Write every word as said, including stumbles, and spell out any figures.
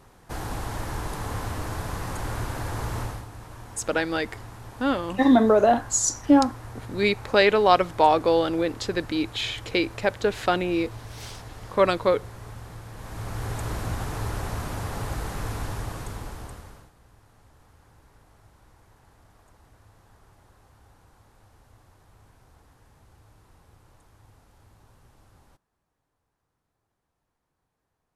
But I'm like, oh. I remember that. Yeah. We played a lot of Boggle and went to the beach. Kate kept a funny, quote unquote,